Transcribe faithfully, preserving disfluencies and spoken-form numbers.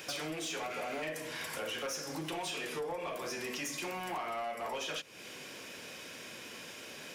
Sur internet, euh, j'ai passé beaucoup de temps sur les forums à poser des questions, à, à rechercher